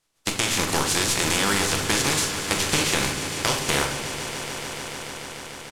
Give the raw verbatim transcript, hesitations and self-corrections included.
Vacation courses in the areas of business, education, healthcare.